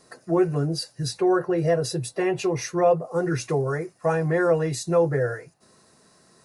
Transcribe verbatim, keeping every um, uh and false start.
woodlands historically had a substantial shrub understory, primarily snowberry.